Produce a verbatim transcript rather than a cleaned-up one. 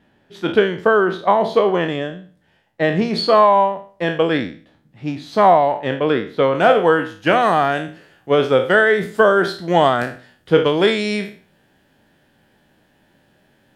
the tomb first also went in, and he saw and believed. He saw and believed. So in other words, John was the very first one to believe